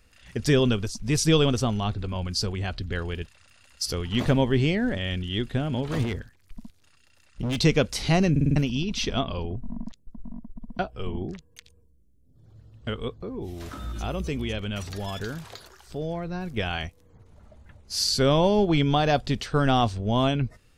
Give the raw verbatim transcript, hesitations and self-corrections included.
It's the only, this, this is the only one that's unlocked at the moment, so we have to bear with it. So you come over here, and you come over here. You take up ten and ten each? Uh-oh. Uh-oh. Uh-oh. I don't think we have enough water for that guy. So we might have to turn off one